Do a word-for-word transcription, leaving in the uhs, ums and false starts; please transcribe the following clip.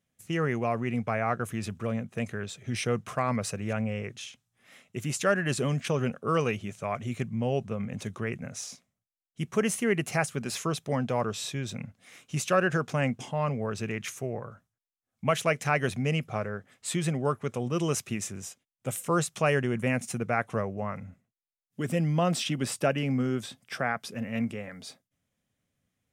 theory while reading biographies of brilliant thinkers who showed promise at a young age. If he started his own children early, he thought, he could mold them into greatness. He put his theory to test with his firstborn daughter, Susan. He started her playing Pawn Wars at age four. Much like Tiger's mini putter, Susan worked with the littlest pieces. The first player to advance to the back row won. Within months, she was studying moves, traps, and endgames.